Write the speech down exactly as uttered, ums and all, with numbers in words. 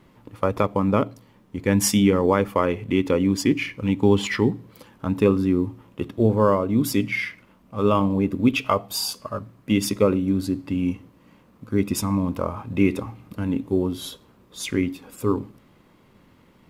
If I tap on that, you can see your Wi-Fi data usage, and it goes through and tells you the overall usage along with which apps are basically using the greatest amount of data, and it goes straight through.